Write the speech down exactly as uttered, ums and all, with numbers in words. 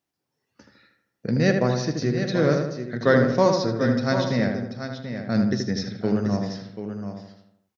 The nearby city of Tua had grown faster than Tangier, and business had fallen off.